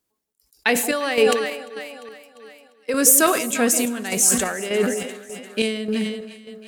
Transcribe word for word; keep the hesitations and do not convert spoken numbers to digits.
I feel like it was so interesting when I started in